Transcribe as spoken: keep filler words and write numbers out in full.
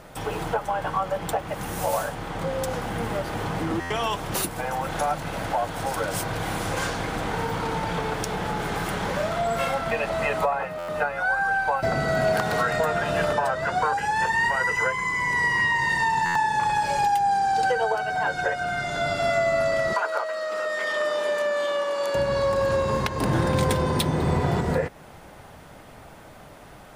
Leave someone on the second floor. Here we go. Anyone caught? Possible risk. Gonna be advised, Battalion one responding to District three. Confirming fifty-five is Rick. District eleven has Rick.